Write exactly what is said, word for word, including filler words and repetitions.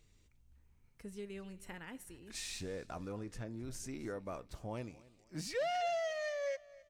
Because you're the only ten I see. Shit, I'm the only ten you see. You're about twenty. Shit!